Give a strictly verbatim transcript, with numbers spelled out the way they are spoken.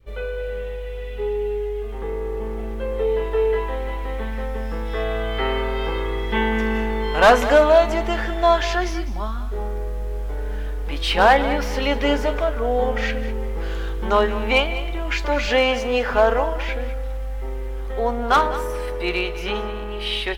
Разгладит их наша зима, печалью следы запороши, но верю, что жизни хорошей у нас впереди еще